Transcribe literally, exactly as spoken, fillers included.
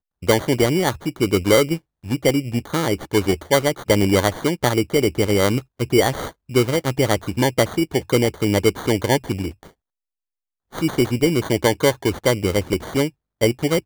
Dans son dernier article de blog, Vitalik Buterin a exposé trois axes d'amélioration par lesquels Ethereum, E T H, devrait impérativement passer pour connaître une adoption grand public. Si ces idées ne sont encore qu'au stade de réflexion, elles pourraient